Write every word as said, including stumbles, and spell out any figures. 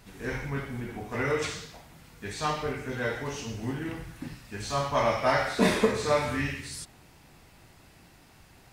έχουμε την υποχρέωση και σαν Περιφερειακό Συμβούλιο και σαν παρατάξεις και σαν διοίκηση